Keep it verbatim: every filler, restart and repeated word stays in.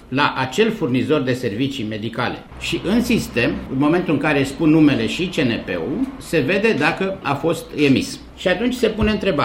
la acel furnizor de servicii medicale. Și în sistem, în momentul în care spun numele și C N P-ul, se vede dacă a fost emis. Și atunci se pune întrebarea.